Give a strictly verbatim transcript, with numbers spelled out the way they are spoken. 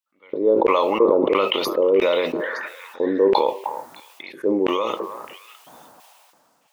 Berriako lagunok antolatu eztabaidaren ondoko izenburua